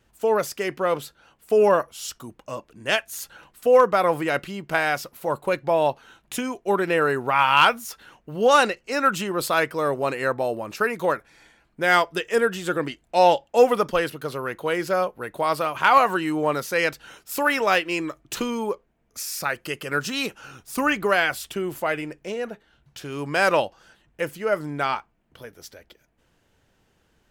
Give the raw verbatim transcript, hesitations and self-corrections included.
four escape ropes, four scoop up nets, four battle V I P pass, four quick ball, two ordinary rods, one energy recycler, one air ball, one training court. Now, the energies are going to be all over the place because of Rayquaza, Rayquaza, however you want to say it. Three lightning, two psychic energy, three grass, two fighting, and two metal. If you have not played this deck yet,